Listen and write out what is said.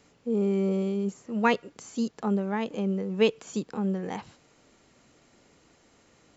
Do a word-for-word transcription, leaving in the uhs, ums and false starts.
is white seat on the right and red seat on the left.